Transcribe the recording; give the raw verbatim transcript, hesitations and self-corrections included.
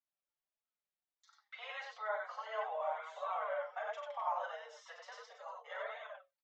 Petersburg, Clearwater, Florida Metropolitan Statistical Area.